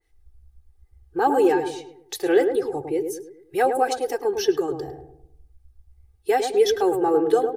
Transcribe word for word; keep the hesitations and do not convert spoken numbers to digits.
Mały Jaś, czteroletni chłopiec, miał właśnie taką przygodę. Jaś mieszkał w małym domku